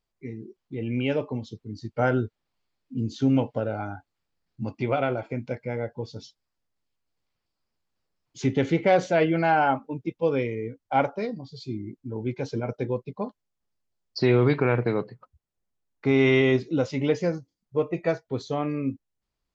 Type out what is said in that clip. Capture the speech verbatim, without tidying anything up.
el, el miedo como su principal insumo para motivar a la gente a que haga cosas. Si te fijas, hay una, un tipo de arte, no sé si lo ubicas, el arte gótico, Sí, ubico el arte gótico. que las iglesias góticas pues son